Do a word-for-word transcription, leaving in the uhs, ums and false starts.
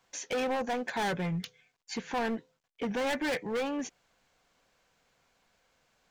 less able than carbon to form elaborate rings